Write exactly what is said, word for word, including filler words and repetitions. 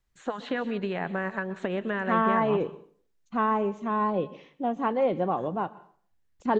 โซเชียลมีเดียมาทางเฟซมาอะไรใช่เงี้ยเหรอใช่ใช่แล้วฉันเนี่ยอยากจะบอกว่าแบบฉัน